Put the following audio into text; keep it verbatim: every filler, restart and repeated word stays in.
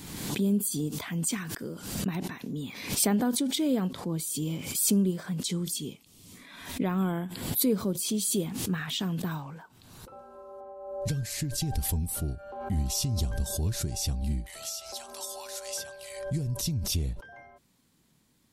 编辑谈价格买版面，想到就这样妥协，心里很纠结。然而最后期限马上到了。让世界的丰富与信仰的活水相遇，与信仰的活水相遇，愿境界